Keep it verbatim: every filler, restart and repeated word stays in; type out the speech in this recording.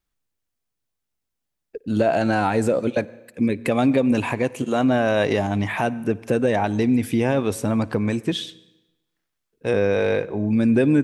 لا انا عايز اقول لك م- الكمانجة من الحاجات اللي انا يعني حد ابتدى يعلمني فيها بس انا ما كملتش. آه، ومن ضمن